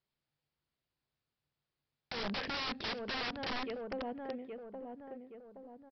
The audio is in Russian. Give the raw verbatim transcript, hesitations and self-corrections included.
Знаки с палатками.